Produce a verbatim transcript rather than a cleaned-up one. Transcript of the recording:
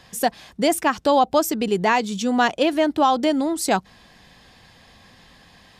descartou a possibilidade de uma eventual denúncia.